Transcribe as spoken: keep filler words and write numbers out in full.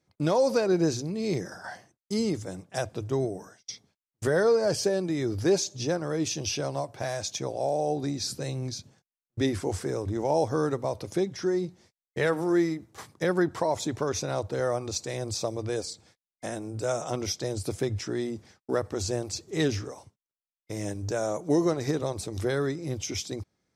Know that it is near, even at the doors. Verily I say unto you, this generation shall not pass till all these things be fulfilled. You've all heard about the fig tree. Every every prophecy person out there understands some of this and uh, understands the fig tree represents Israel. And uh, we're going to hit on some very interesting